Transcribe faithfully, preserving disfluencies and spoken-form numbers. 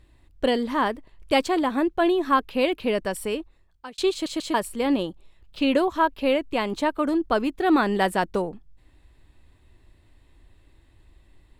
प्रल्हाद त्याच्या लहानपणी हा खेळ खेळत असे अशी श्रद्धा असल्याने खिडो हा खेळ त्यांच्याकडून पवित्र मानला जातो.